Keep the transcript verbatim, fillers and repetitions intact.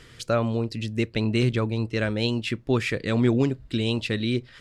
Gostava muito de depender de alguém inteiramente. Poxa, é o meu único cliente ali.